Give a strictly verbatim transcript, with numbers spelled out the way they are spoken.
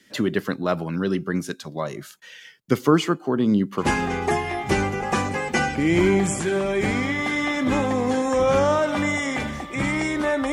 to a different level and really brings it to life. The first recording you provided.